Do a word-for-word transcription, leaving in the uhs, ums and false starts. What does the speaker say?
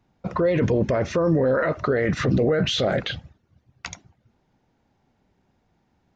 Upgradable by firmware upgrade from the website.